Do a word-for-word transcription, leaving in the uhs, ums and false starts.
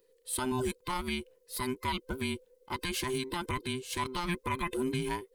ਸਮੂਹਿਕਤਾ ਵੀ, ਸੰਕਲਪ ਵੀ ਅਤੇ ਸ਼ਹੀਦਾਂ ਪ੍ਰਤੀ ਸ਼ਰਧਾ ਵੀ ਪ੍ਰਗਟ ਹੁੰਦੀ ਹੈ।